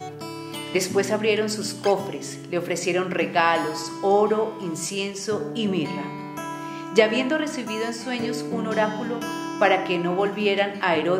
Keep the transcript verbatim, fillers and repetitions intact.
Después abrieron sus cofres, le ofrecieron regalos, oro, incienso y mirra. Y habiendo recibido en sueños un oráculo para que no volvieran a Herodes,